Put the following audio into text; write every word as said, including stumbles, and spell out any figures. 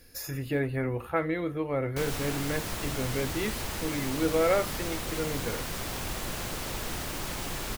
Seg gar uxxam-iw d uɣerbaz alemmas i baba-d-is ur yewwiḍ ara sin ikilumitrat.